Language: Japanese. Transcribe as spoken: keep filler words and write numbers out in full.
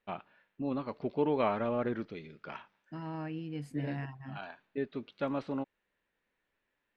あ、もうなんか心が洗われるというか、ああ、いいですで、ね。はい。で、時たまその